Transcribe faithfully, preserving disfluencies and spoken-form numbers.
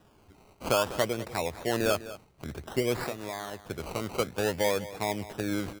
to Southern California, from Tequila Sunrise to the Sunset Boulevard, Palm Cruise,